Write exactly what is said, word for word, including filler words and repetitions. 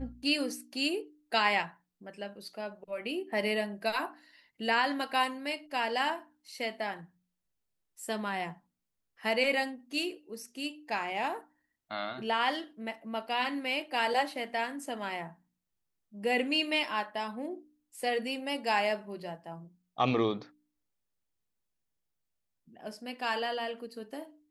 की उसकी काया, मतलब उसका बॉडी हरे रंग का, लाल मकान में काला शैतान समाया। हरे रंग की उसकी काया, हाँ। लाल म- मकान में काला शैतान समाया। गर्मी में आता हूँ, सर्दी में गायब हो जाता हूँ। अमरूद। उसमें काला लाल कुछ होता है?